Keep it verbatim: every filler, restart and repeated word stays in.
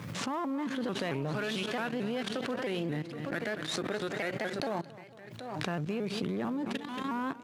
Φάω μέχρι το τέλος. Χρονικά δηλαδή αυτό πότε είναι? Μετά στο πρώτο τέταρτο? Τα δύο χιλιόμετρα